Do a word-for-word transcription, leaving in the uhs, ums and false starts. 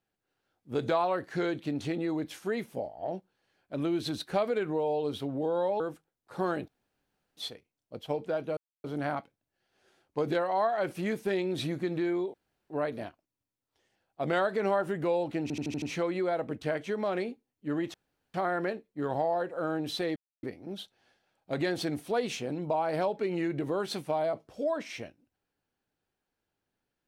The dollar could continue its free fall and lose its coveted role as the world currency. Let's hope that doesn't happen. But there are a few things you can do right now. American Hartford Gold can show you how to protect your money, your retirement, your hard-earned savings against inflation by helping you diversify a portion